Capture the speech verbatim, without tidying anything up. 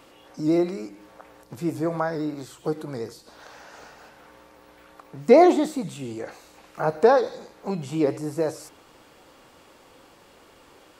E ele viveu mais oito meses. Desde esse dia até o dia dezessete